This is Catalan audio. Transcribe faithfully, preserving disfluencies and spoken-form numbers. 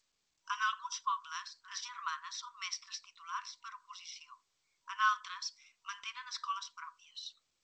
En alguns pobles, les germanes són mestres titulars per oposició. En altres, mantenen escoles pròpies.